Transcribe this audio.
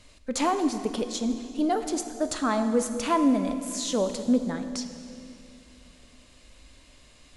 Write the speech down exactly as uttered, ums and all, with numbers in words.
Returning to the kitchen, he noticed that the time was ten minutes short of midnight.